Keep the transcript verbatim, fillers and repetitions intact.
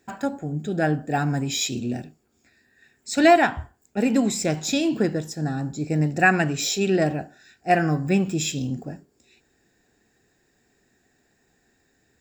tratto appunto dal dramma di Schiller. Solera ridusse a cinque i personaggi, che nel dramma di Schiller erano venticinque.